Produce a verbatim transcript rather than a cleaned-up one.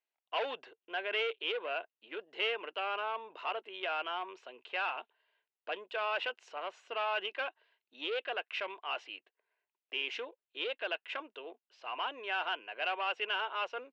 औध् नगरे एव युद्धे मृतानां भारतीयानां संख्या पञ्चाशत्सहस्राधिक एकलक्षम् आसीत्। तेषु एकलक्षं तु सामान्याः नगरवासिनः आसन्।